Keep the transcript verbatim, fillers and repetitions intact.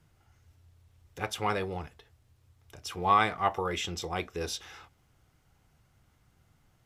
That's why they want it. That's why operations like this